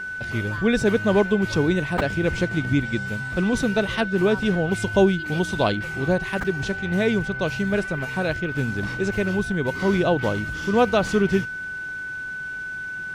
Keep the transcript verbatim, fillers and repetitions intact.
اخيرا، واللي سابتنا برضو متشوقين الحلقه الاخيره بشكل كبير جدا. فالموسم ده لحد دلوقتي هو نص قوي ونص ضعيف، وده هيتحدد بشكل نهائي يوم ستة وعشرين مارس لما الحلقه الاخيره تنزل، اذا كان الموسم يبقى قوي او ضعيف. ونودع ستوري تيل